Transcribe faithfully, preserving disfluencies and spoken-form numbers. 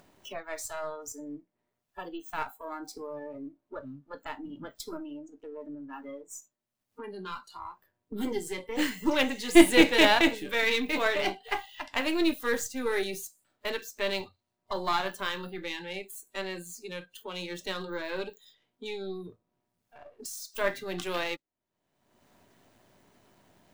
care of ourselves and how to be thoughtful on tour and what mm-hmm. what that mean, what tour means, what the rhythm of that is. When to not talk. When to zip it. When to just zip it up is very important. I think when you first tour, you end up spending a lot of time with your bandmates, and as, you know, twenty years down the road, you start to enjoy